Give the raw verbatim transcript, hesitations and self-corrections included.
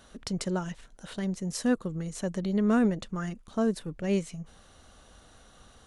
leapt into life. The flames encircled me so that in a moment my clothes were blazing.